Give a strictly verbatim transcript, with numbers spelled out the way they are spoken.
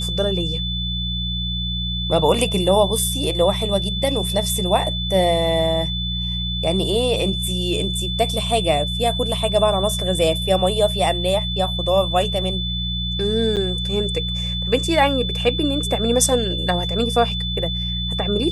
مفضله ليا. ما بقولك اللي هو بصي اللي هو حلوه جدا، وفي نفس الوقت آه يعني ايه، انتي انتي بتاكلي حاجه فيها كل حاجه بقى، عناصر غذائيه، فيها ميه، فيها املاح، فيها خضار، فيتامين. امم فهمتك. طب انت يعني بتحبي ان انت تعملي مثلا، لو هتعملي فواحك كده هتعمليه